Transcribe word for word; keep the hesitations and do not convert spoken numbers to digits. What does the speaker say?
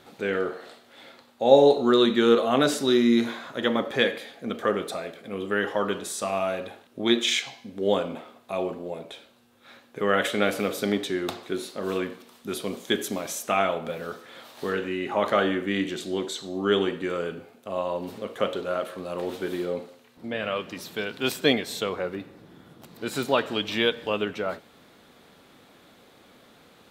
They're all really good. Honestly, I got my pick in the prototype and it was very hard to decide which one I would want. They were actually nice enough to send me two because I really, this one fits my style better, where the Hawkeye U V just looks really good. Um, I'll cut to that from that old video. Man, I hope these fit. This thing is so heavy. This is like legit leather jacket.